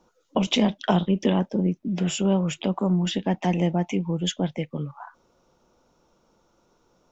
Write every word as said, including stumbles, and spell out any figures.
Hortxe argitaratu duzue gustuko musika talde bati buruzko artikulua.